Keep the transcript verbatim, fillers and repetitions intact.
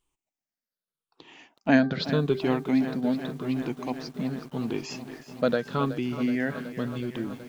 I understand that you are going to want to bring the cops in on this, but I can't be here when you do.